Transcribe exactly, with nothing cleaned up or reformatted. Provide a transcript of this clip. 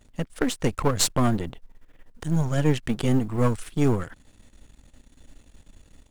At first they corresponded, then the letters began to grow fewer.